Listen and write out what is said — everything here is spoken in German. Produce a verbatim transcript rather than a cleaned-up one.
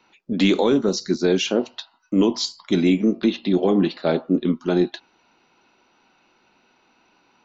Die Olbers-Gesellschaft nutzt gelegentlich die Räumlichkeiten im Planetarium.